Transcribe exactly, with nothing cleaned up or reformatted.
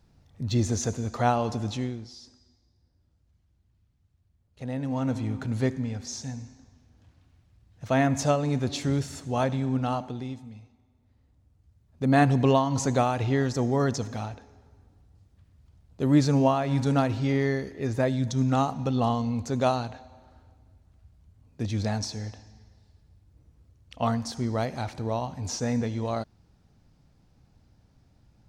Jesus said to the crowds of the Jews, "Can any one of you convict me of sin? If I am telling you the truth, why do you not believe me? The man who belongs to God hears the words of God. The reason why you do not hear is that you do not belong to God." The Jews answered, "Aren't we right, after all, in saying that you are